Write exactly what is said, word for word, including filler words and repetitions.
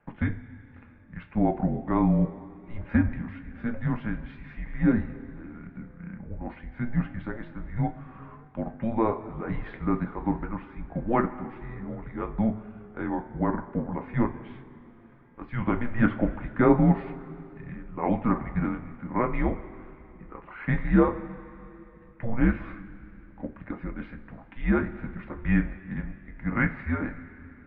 ¿Sí? Esto ha provocado incendios, incendios en Sicilia y eh, unos incendios que se han extendido por toda la isla, dejando al menos cinco muertos y obligando a evacuar poblaciones. Han sido también días complicados en la otra ribera del Mediterráneo, en Argelia, en Túnez, complicaciones en Turquía, incendios también en Grecia, en